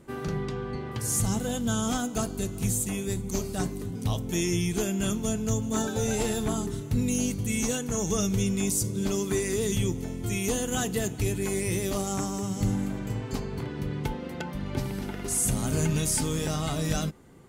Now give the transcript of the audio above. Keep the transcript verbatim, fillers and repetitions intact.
සරණාගත කිසිවෙකුටත් අපේ ඉරණම නොම වේවා. නීතිය නොව මිනිස් ලොවේ යුක්තිය රජ කෙරේවා. සරණ සොයා යන